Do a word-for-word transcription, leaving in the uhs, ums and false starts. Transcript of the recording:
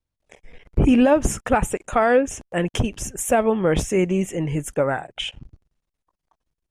He loves classic cars and keeps several Mercedes in his garage.